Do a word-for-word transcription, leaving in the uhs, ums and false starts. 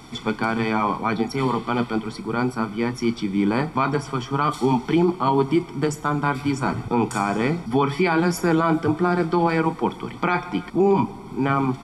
pe care Agenția Europeană pentru Siguranța Aviației Civile va desfășura un prim audit de standardizare, în care vor fi alese la întâmplare două aeroporturi. Practic, cum ne-am